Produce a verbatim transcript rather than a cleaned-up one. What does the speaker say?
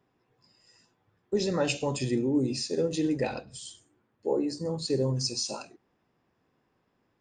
Os demais pontos de luz serão desligados, pois não serão necessários.